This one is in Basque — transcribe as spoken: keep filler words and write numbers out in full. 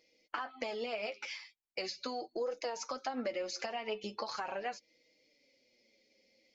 Applek ez du urte askotan bere euskararekiko jarreraz aldatu.